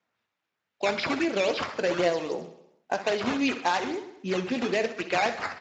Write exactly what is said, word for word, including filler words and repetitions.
Quan sigui ros, traieu-lo, afegiu-hi all i el julivert picat